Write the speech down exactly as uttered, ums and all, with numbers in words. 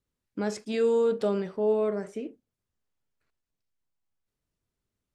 más cute o mejor, así.